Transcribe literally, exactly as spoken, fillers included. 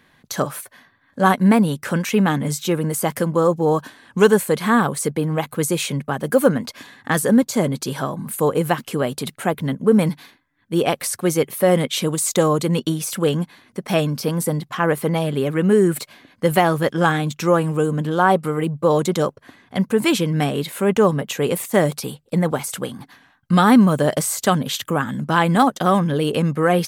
Tough. Like many country manors during the Second World War, Rutherford House had been requisitioned by the government as a maternity home for evacuated pregnant women. The exquisite furniture was stored in the east wing, the paintings and paraphernalia removed, the velvet-lined drawing room and library boarded up, and provision made for a dormitory of thirty in the west wing. My mother astonished Gran by not only embracing